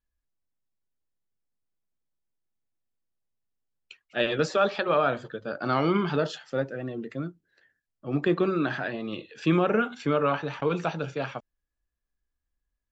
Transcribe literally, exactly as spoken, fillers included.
ايوه، ده السؤال حلو قوي على فكره. انا عموما ما حضرتش حفلات اغاني قبل كده، او ممكن يكون ح- يعني في مره في مره واحده حاولت احضر فيها